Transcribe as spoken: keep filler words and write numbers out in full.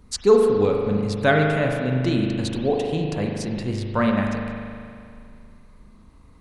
Skillful workman is very careful indeed as to what he takes into his brain attic.